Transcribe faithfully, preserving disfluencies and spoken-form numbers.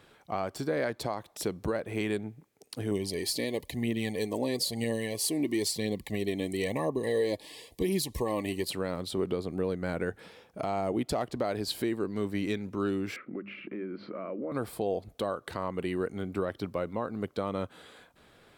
Uh, today I talked to Brett Hayden, who is a stand-up comedian in the Lansing area, soon to be a stand-up comedian in the Ann Arbor area, but he's a pro and he gets around, so it doesn't really matter. Uh, we talked about his favorite movie, In Bruges, which is a wonderful dark comedy written and directed by Martin McDonagh.